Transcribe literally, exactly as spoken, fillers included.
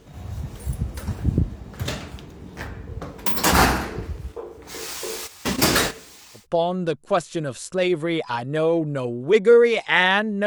Upon the question of slavery, I know no wiggery and no